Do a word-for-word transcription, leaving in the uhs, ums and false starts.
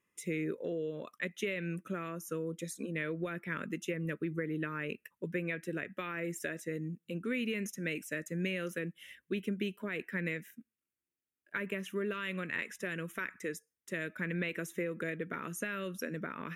to, or a gym class, or just, you know, a workout at the gym that we really like, or being able to like buy certain ingredients to make certain meals. And we can be quite kind of, I guess, relying on external factors to kind of make us feel good about ourselves and about our